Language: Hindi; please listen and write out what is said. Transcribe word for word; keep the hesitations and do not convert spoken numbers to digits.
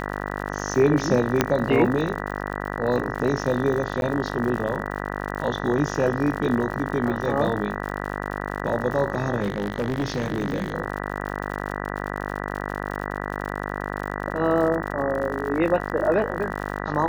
सेम सैलरी का गांव में और उतना ही सैलरी अगर शहर में उसको मिल रहा हो और उसको वही सैलरी पे नौकरी पे मिल जाए गांव में, तो आप बताओ कहाँ रहेगा वो? कभी भी शहर नहीं जाएगा वो। आ, आ, ये बात अगर अगर